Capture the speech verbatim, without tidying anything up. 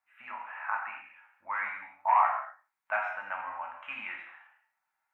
feel happy where you are. That's the number one key, is